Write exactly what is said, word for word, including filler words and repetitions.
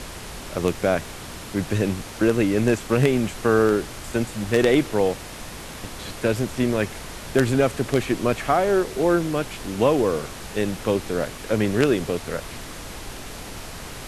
I look back, we've been really in this range for since mid-April. It just doesn't seem like there's enough to push it much higher or much lower in both directions. I mean, really in both directions.